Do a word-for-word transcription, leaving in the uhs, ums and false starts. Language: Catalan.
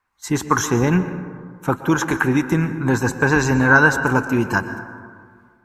Si és procedent, factures que acreditin les despeses generades per l'activitat.